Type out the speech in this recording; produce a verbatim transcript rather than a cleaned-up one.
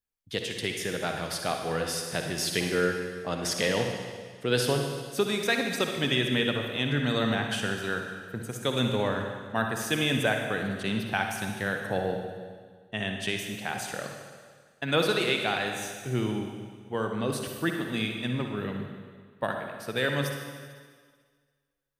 get your takes in about how Scott Boras had his finger on the scale for this one. So the executive subcommittee is made up of Andrew Miller, Max Scherzer, Francisco Lindor, Marcus Semien, Zach Britton, James Paxton, Garrett Cole, and Jason Castro. And those are the eight guys who were most frequently in the room bargaining. So they are most